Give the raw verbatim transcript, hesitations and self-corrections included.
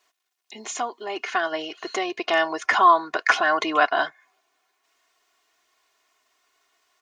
In Salt Lake Valley, the day began with calm but cloudy weather.